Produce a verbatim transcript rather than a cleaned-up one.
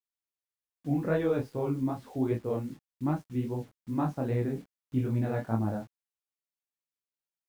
Un rayo de sol más juguetón, más vivo, más alegre, ilumina la cámara.